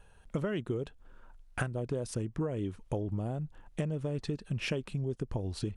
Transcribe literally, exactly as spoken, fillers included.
A very good, and I dare say brave, old man, enervated and shaking with the palsy.